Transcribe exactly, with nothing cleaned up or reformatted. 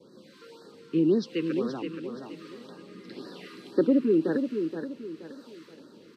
En este programa. Te puedo preguntar, te puedo preguntar, te puedo preguntar.